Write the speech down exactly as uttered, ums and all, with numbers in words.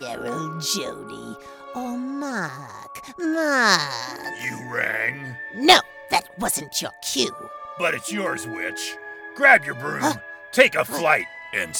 Gerald, Jody, or Mark. Mark. You rang? No, that wasn't your cue. But it's yours, witch. Grab your broom, huh? take a flight, and